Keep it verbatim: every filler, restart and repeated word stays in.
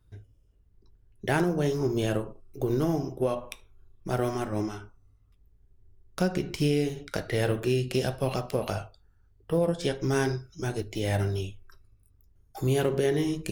Dano weng omyero gunong gwok marom aroma ka gitye ka terogi ki apoka apoka turo cik man ma kityeroni. Omyero bene